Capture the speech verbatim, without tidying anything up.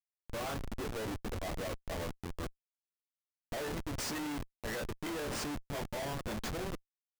trying to get ready for the hot rod collar. As you can see, I got the P L C pump on and twenty